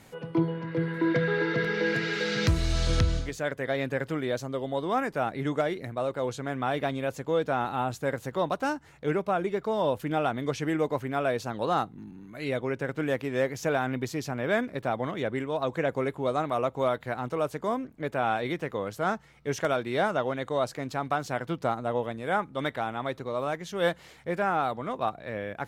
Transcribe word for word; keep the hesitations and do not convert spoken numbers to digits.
Gizarte gaien tertulia esan dugu moduan, eta hirugai badaukagu hemen mahai gaineratzeko eta aztertzeko. Bata, Europa Ligeko finala, Mengose Bilboko finala izango da. Ia gure tertuliak ideek zelan bizi izan eben, eta, bueno, ia Bilbo aukerako lekua dan balakoak antolatzeko eta egiteko, ez da? Euskaraldia, dagoeneko azken txampan sartuta dago gainera, domekan amaituko da badakizue, eta, bueno, ba, e,